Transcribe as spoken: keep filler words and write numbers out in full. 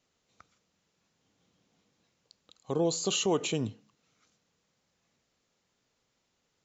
россошь очень